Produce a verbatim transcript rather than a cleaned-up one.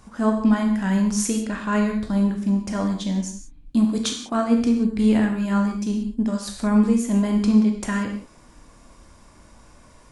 to help mankind seek a higher plane of intelligence, in which equality would be a reality, thus firmly cementing the type